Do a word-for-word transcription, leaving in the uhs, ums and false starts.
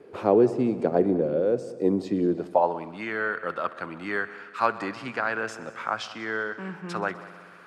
How is he guiding us into the following year or the upcoming year? How did he guide us in the past year mm-hmm. to like